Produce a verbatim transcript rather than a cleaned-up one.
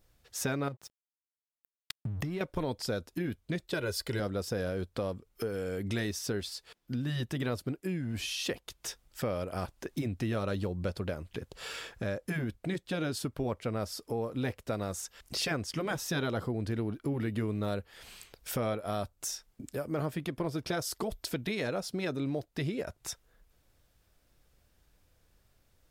Sen att det på något sätt utnyttjades, skulle jag vilja säga, utav uh, Glazers lite grann som en ursäkt för att inte göra jobbet ordentligt. Uh, utnyttjade supportrarnas och läktarnas känslomässiga relation till Ole Gunnar för att ja, men han fick på något sätt klä skott för deras medelmåttighet.